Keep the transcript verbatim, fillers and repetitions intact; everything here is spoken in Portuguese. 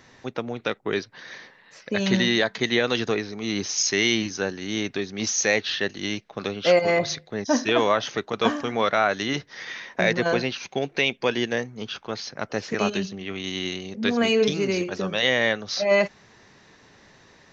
Muita, muita coisa. Aquele, Sim, aquele ano de dois mil e seis ali, dois mil e sete ali, quando a gente co- se é. conheceu, eu acho que foi quando eu fui morar ali. Aí depois a Aham. gente ficou um tempo ali, né? A gente ficou assim, até, sei lá, dois Sim, mil e não lembro dois mil e quinze, mais ou direito. menos. É,